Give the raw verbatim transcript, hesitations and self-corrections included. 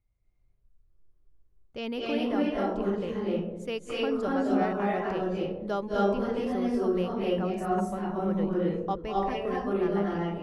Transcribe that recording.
তেনেকৈ দম্পতীহালে চেকখন জমা কৰাৰ আগতে দম্পতীহালে যৌথ বেংক একাউণ্ট স্থাপন হ'বলৈ অপেক্ষা কৰিব নালাগে।